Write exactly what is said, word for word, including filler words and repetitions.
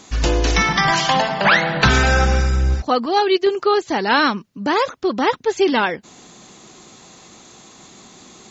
خوږو اوریدونکو سلام. برق په برق پسې لاړ.